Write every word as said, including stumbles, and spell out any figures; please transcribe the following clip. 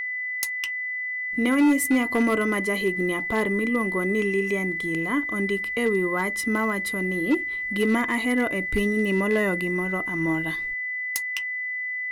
Ne onyis nyako moro ma jahigni apar miluongo ni Lilian Gila ondik e wi wach ma wacho ni gima ahero e piny ni moloyo gimoro amora.